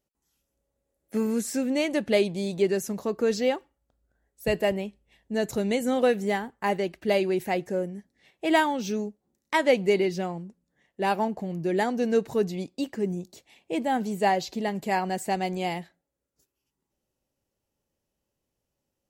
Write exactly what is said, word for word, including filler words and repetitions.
Vous vous souvenez de Play Big et de son croco géant? Cette année, notre maison revient avec Play with Icon. Et là on joue avec des légendes. La rencontre de l'un de nos produits iconiques et d'un visage qui l'incarne à sa manière.